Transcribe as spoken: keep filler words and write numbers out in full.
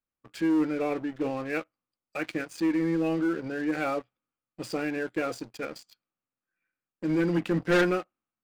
two, and it ought to be going, yep, I can't see it any longer, and there you have a cyanuric acid test. And then we compare not